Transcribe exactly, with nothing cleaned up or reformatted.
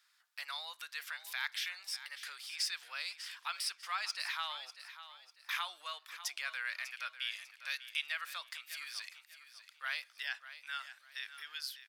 and all of the different factions in a cohesive way, I'm surprised at how how well put together it ended up being. That it never felt confusing, right? Yeah, no, it, it was